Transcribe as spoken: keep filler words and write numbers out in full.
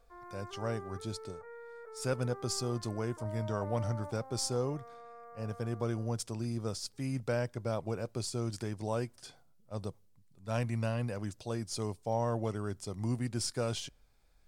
That's right. We're just uh, seven episodes away from getting to our one hundredth episode. And if anybody wants to leave us feedback about what episodes they've liked of the ninety-nine that we've played so far, whether it's a movie discussion,